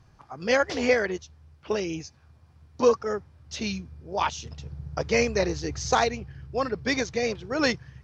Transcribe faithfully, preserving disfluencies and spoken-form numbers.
American Heritage plays Booker T. Washington, a game that is exciting, one of the biggest games really